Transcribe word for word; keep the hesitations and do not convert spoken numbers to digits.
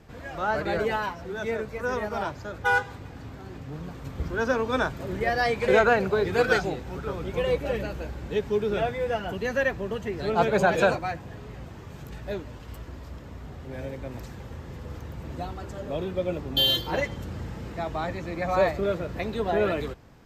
बस बढ़िया। Sir Surya sir रुको ना, सूर्या दा इनको इधर देखो, इकडे इकडे एक फोटो सर, सूर्या सर एक फोटो चाहिए आपके साथ सर। मैंने करना जाम अच्छा, बारूद पकड़ना। अरे क्या बात है सूर्या भाई, थैंक यू भाई।